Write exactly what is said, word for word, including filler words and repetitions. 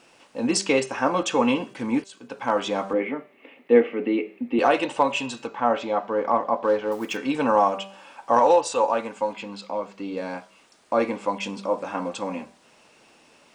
In this case, the Hamiltonian commutes with the parity operator. Therefore, the, the eigenfunctions of the parity opera operator, which are even or odd, are also eigenfunctions of the uh, eigenfunctions of the Hamiltonian.